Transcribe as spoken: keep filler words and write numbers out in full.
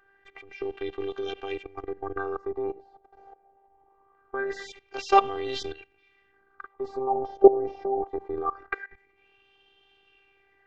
I'm sure people look at that page and wonder if it is. Well, it's a summary, isn't it? It's a long story short, if you like.